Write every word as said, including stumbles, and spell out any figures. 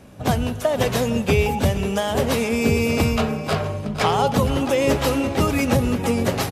Antaragange ನನ್ನಾರೇ Agumbe ತುಂತುರಿನಂತೆ